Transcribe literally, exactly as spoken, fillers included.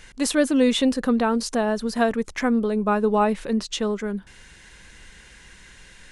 This resolution to come downstairs was heard with trembling by the wife and children.